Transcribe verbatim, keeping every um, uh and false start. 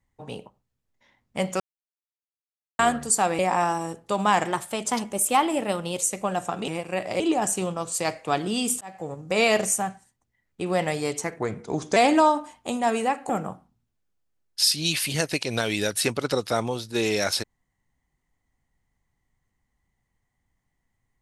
conmigo. Entonces, Qué bueno. tú sabes, a tomar las fechas especiales y reunirse con la familia. Re- Así uno se actualiza, conversa y bueno, y echa cuento. ¿Ustedes lo en Navidad o no? Sí, fíjate que en Navidad siempre tratamos de hacer